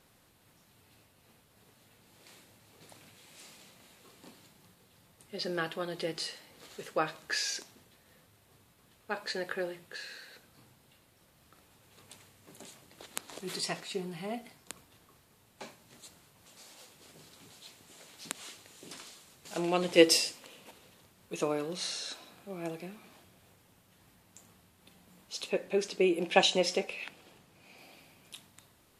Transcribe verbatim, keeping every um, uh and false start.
Here's a mad one I did with wax, wax and acrylics. With the texture in the hair. And one I did with oils a while ago. It's supposed to be impressionistic.